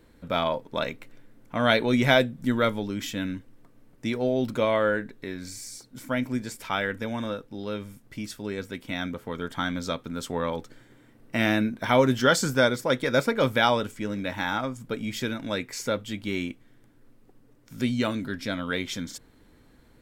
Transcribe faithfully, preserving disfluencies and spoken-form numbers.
about, like, all right, well, you had your revolution. The old guard is, frankly, just tired. They want to live peacefully as they can before their time is up in this world. And how it addresses that, it's like, yeah, that's like a valid feeling to have, but you shouldn't, like, subjugate the younger generations.